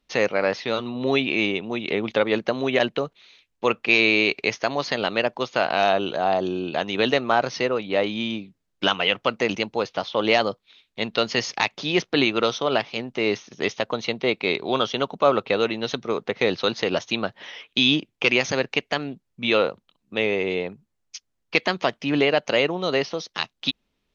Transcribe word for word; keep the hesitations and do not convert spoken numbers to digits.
de radiación muy, eh, muy eh, ultravioleta muy alto, porque estamos en la mera costa al, al, a nivel de mar cero y ahí la mayor parte del tiempo está soleado. Entonces aquí es peligroso, la gente es- está consciente de que uno, si no ocupa bloqueador y no se protege del sol, se lastima. Y quería saber qué tan bio- eh, qué tan factible era traer uno de esos aquí.